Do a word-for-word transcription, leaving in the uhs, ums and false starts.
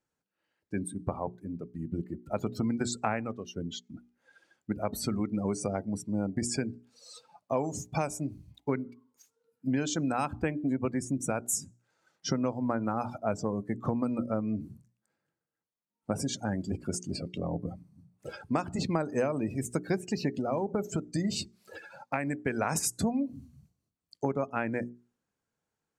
den es überhaupt in der Bibel gibt. Also zumindest einer der schönsten. Mit absoluten Aussagen muss man ein bisschen aufpassen. Und mir ist im Nachdenken über diesen Satz schon noch einmal nach, also gekommen, ähm, was ist eigentlich christlicher Glaube? Mach dich mal ehrlich, ist der christliche Glaube für dich eine Belastung oder eine